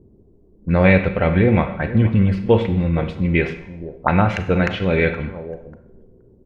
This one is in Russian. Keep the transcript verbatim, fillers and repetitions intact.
Но эта проблема отнюдь не ниспослана нам с небес, она создана человеком.